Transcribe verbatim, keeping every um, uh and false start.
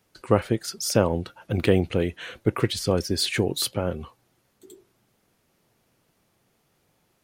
Graphics, sound, and gameplay, but criticized this short span.